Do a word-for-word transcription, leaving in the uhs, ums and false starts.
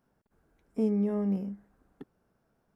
인연이